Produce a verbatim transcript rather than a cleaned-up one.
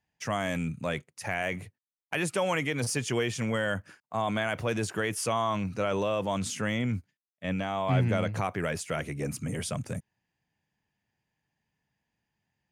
try and like tag. I just don't want to get in a situation where, oh man, I played this great song that I love on stream and now mm-hmm. I've got a copyright strike against me or something.